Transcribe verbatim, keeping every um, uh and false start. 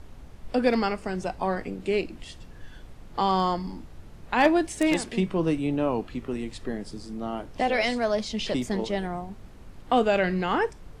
a good amount of friends that are engaged. Um, I would say just people that you know, people that you experience. Is not that are in relationships people. in general. Oh, that are not?